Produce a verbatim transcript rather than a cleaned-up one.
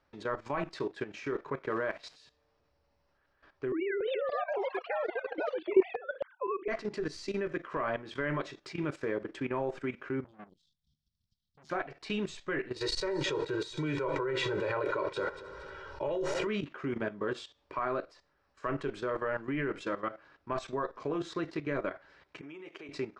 are vital to ensure quick arrests. The getting to the scene of the crime is very much a team affair between all three crew members. In fact, the team spirit is essential to the smooth operation of the helicopter. All three crew members, pilot, front observer and rear observer, must work closely together, communicating